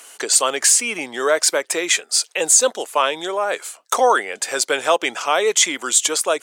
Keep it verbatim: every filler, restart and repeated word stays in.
Focus on exceeding your expectations and simplifying your life. Corient has been helping high achievers just like